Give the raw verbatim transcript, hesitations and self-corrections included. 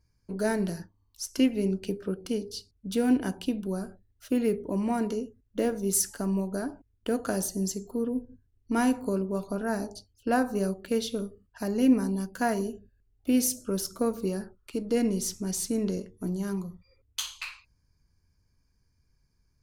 Uganda: Stephen Kiprotich, John Akibwa, Philip Omondi, Davis Kamoga, Dorcas Nzikuru, Michael Wakorach, Flavia Okesho, Halima Nakai, Peace Proscovia ki Dennis Masinde Onyango.